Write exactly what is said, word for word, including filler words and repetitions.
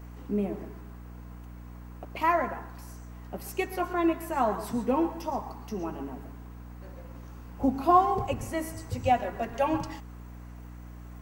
mirror. A paradox of schizophrenic selves who don't talk to one another, who coexist together but don't